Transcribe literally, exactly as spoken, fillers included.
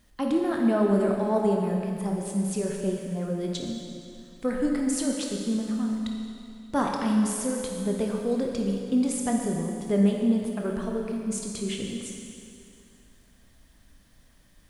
I do not know whether all the Americans have a sincere faith in their religion, for who can search the human heart? But I am certain that they hold it to be indispensable to the maintenance of republican institutions.